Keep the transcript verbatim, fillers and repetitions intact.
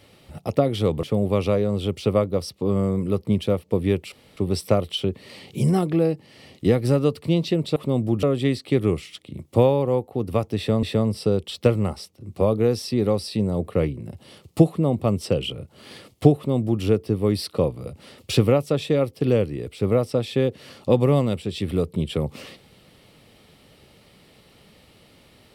a także obracą, uważając, że przewaga lotnicza w powietrzu wystarczy i nagle, jak za dotknięciem czachną czarodziejskie różdżki, po roku dwa tysiące czternastym, po agresji Rosji na Ukrainę, puchną pancerze, puchną budżety wojskowe, przywraca się artylerię, przywraca się obronę przeciwlotniczą.